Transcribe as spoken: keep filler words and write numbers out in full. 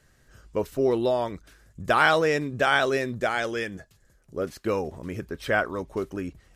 before long. Dial in, dial in, dial in. Let's go. Let me hit the chat real quickly.